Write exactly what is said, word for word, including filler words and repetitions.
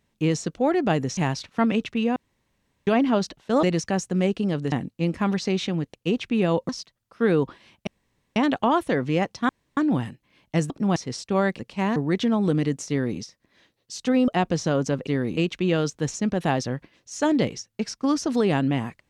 is supported by this cast from H B O. Join host Phil. They discuss the making of the in conversation with H B O crew and author Viet Thanh Nguyen as the Nguyen's historic The Cast original limited series. Stream episodes of series H B O's The Sympathizer Sundays exclusively on Mac.